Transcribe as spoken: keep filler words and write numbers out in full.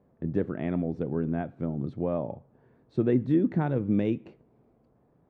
and different animals that were in that film as well. So they do kind of make